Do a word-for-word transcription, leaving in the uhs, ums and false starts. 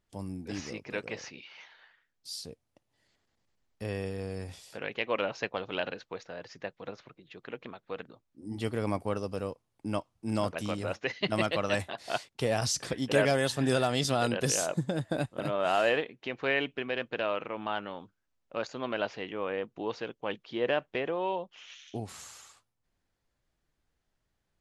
respondido, Sí, creo que pero sí. sí. Eh, Pero hay que acordarse cuál fue la respuesta, a ver si te acuerdas, porque yo creo que me acuerdo. yo creo que me acuerdo, pero no, no, ¿No te tío. acordaste? No me acordé. Qué asco. Y creo que Era, habría respondido la misma era antes. real. Bueno, a ver, ¿quién fue el primer emperador romano? Oh, esto no me la sé yo, eh. Pudo ser cualquiera, pero Uf.